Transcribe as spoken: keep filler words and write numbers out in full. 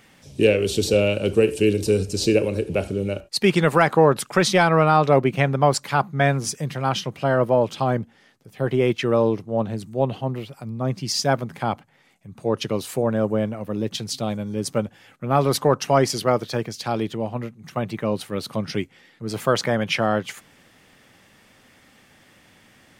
Yeah, it was just a, a great feeling to, to see that one hit the back of the net. Speaking of records, Cristiano Ronaldo became the most capped men's international player of all time. The thirty-eight-year-old won his one hundred ninety-seventh cap in Portugal's four nil win over Liechtenstein and Lisbon. Ronaldo scored twice as well to take his tally to one hundred twenty goals for his country. It was the first game in charge